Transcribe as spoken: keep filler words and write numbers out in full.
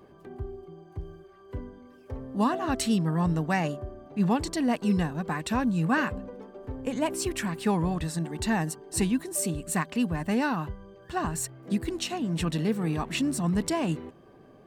While our team are on the way, we wanted to let you know about our new app. It lets you track your orders and returns so you can see exactly where they are. Plus, you can change your delivery options on the day.